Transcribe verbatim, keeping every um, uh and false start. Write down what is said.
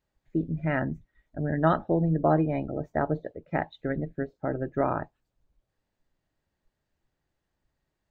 feet and hands, and we are not holding the body angle established at the catch during the first part of the drive.